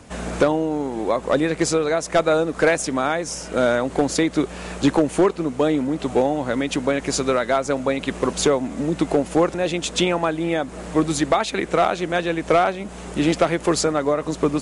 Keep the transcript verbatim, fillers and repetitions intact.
Então, a linha de aquecedor a gás cada ano cresce mais, é um conceito de conforto no banho muito bom. Realmente o banho aquecedor a gás é um banho que propicia muito conforto, né? A gente tinha uma linha que produz de baixa litragem, média litragem, e a gente está reforçando agora com os produtos